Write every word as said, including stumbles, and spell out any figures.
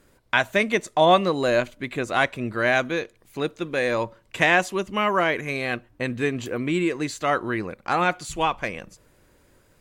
I think it's on the left because I can grab it, flip the bail, cast with my right hand, and then immediately start reeling. I don't have to swap hands.